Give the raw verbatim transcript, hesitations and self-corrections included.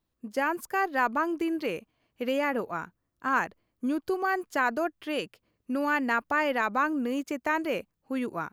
ᱡᱟᱱᱥᱠᱟᱨ ᱨᱟᱵᱟᱝ ᱫᱤᱱ ᱨᱮ ᱨᱮᱭᱟᱲᱚᱜᱼᱟ ᱟᱨ ᱧᱩᱛᱩᱢᱟᱱ ᱪᱟᱫᱚᱨ ᱴᱨᱮᱠ ᱱᱚᱣᱟ ᱱᱟᱯᱟᱭ ᱨᱟᱵᱟᱝ ᱱᱟᱹᱭ ᱪᱮᱛᱟᱱ ᱨᱮ ᱦᱩᱭᱩᱜᱼᱟ ᱾